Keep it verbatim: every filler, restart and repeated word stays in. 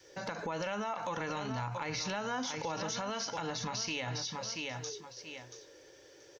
Cuadrada o redonda, aisladas o adosadas a las masías.